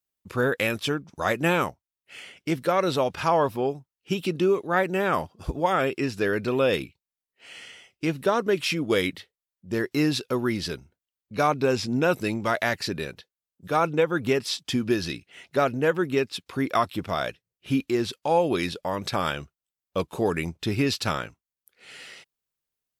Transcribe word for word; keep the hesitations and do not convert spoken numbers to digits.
prayer answered right now. If God is all-powerful, He can do it right now. Why is there a delay? If God makes you wait, there is a reason. God does nothing by accident. God never gets too busy. God never gets preoccupied. He is always on time, according to His time.